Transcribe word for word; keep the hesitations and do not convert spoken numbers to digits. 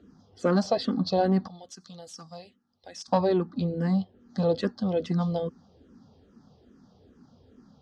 Zaleca się udzielanie pomocy finansowej, państwowej lub innej, wielodzietnym rodzinom na